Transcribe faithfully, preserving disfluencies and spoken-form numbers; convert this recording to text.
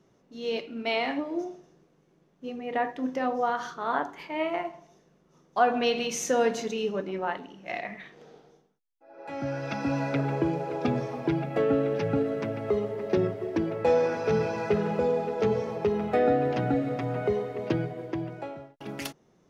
ये मैं हूँ, ये मेरा टूटा हुआ हाथ है और मेरी सर्जरी होने वाली है।